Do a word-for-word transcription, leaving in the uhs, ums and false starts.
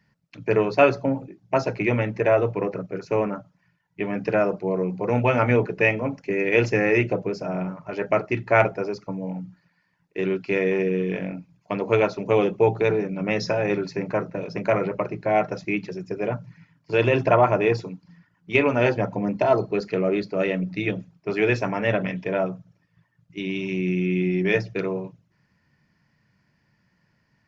Pero ¿sabes cómo pasa? Que yo me he enterado por otra persona, yo me he enterado por, por un buen amigo que tengo, que él se dedica pues a, a repartir cartas, es como el que cuando juegas un juego de póker en la mesa, él se encarga, se encarga de repartir cartas, fichas, etcétera. Entonces él, él trabaja de eso. Y él una vez me ha comentado pues que lo ha visto ahí a mi tío. Entonces yo de esa manera me he enterado. Y ves, pero